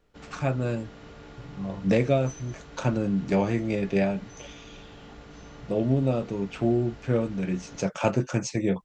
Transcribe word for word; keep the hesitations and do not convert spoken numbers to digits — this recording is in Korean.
하는 어, 내가 생각하는 여행에 대한 너무나도 좋은 표현들이 진짜 가득한 책이었고